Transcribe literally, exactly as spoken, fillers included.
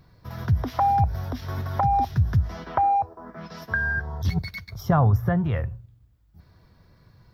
下午三点。